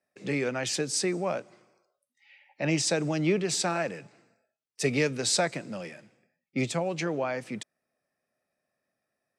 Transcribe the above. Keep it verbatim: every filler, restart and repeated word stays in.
do you? And I said, see what? And he said, when you decided to give the second million, you told your wife, you